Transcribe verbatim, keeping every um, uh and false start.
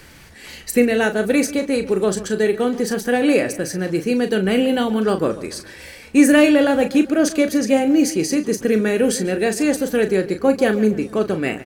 Στην Ελλάδα βρίσκεται η Υπουργός Εξωτερικών της Αυστραλίας. Θα συναντηθεί με τον Έλληνα ομολογό της. Ισραήλ, Ελλάδα, Κύπρο, σκέψεις για ενίσχυση της τριμερούς συνεργασίας στο στρατιωτικό και αμυντικό τομέα.